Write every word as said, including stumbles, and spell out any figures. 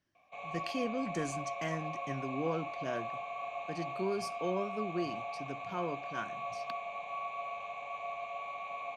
The cable doesn't end in the wall plug, but it goes all the way to the power plant.